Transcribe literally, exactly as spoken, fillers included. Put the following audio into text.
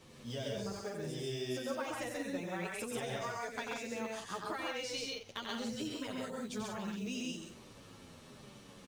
Yes. yes. So nobody says anything, right? So we have to argue fighting now. I'm crying and shit. I'm just leaving at work with drawing. You need.